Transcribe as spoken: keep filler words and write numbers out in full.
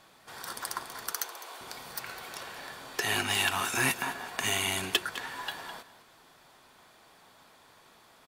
down there like that, and